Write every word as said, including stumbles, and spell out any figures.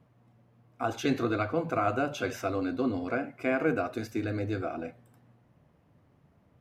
Al centro della contrada c'è il salone d'onore che è arredato in stile medievale.